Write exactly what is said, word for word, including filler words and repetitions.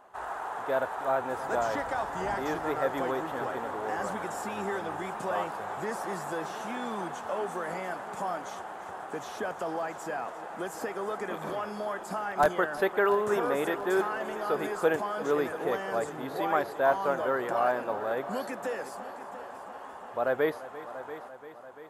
You gotta find this guy. Let's check out the action. He is the heavyweight champion of the world. As we can see here in the replay, this is the huge overhand punch that shut the lights out. Let's take a look at it one more time I here. particularly Perfect made it, dude, so he couldn't really kick. Like, you see my stats aren't very high in the legs. Look at this. But I based, but I based, I based, I based